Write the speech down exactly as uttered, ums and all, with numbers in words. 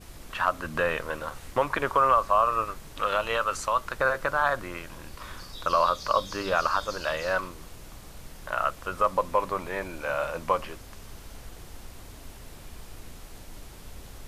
مش حد اتضايق منها. ممكن يكون الاسعار غالية، بس هو انت كده كده عادي. انت لو هتقضي على حسب الايام هتظبط برضو الايه ال- البادجت.